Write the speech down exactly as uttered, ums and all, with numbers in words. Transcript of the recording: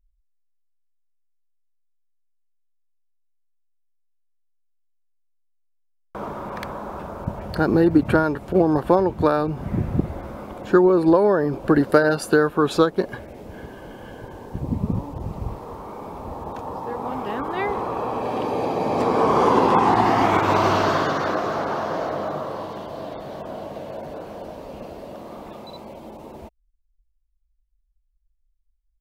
That may be trying to form a funnel cloud. Sure was lowering pretty fast there for a second. Is there one down there?